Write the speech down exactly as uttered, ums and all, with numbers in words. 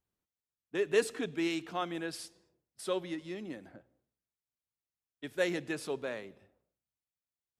This could be communist Soviet Union if they had disobeyed.